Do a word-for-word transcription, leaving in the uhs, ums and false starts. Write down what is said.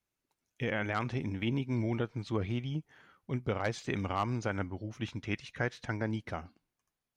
Er erlernte in wenigen Monaten Suaheli und bereiste im Rahmen seiner beruflichen Tätigkeit Tanganyika.